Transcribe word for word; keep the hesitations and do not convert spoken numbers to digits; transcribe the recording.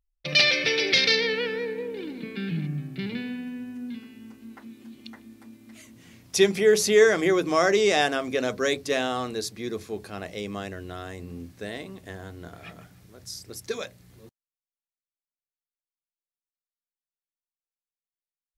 Tim Pierce here. I'm here with Marty, and I'm going to break down this beautiful kind of A minor nine thing, and uh, let's let's do it.